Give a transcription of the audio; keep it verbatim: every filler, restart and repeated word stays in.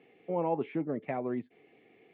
pulling all the sugar and calories